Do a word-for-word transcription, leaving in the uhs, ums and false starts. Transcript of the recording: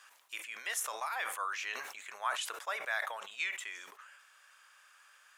If you missed the live version, you can watch the playback on YouTube.